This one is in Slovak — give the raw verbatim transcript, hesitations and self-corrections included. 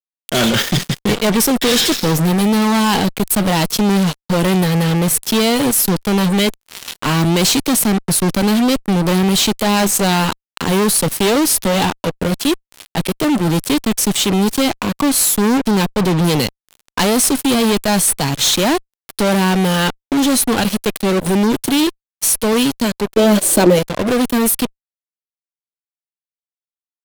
Áno. Ja by som tu ešte poznamenala, keď sa vrátime hore na námestie Sultanahmet a mešita sa Sultanahmet, modrá mešita s Hagiou Sofiou stoja oproti a keď tam budete, tak si všimnite, ako sú napodobnené. Hagia Sofia je tá staršia, ktorá má úžasnú architektúru vnútri, stojí tá kupola sama, je to obrovitánsky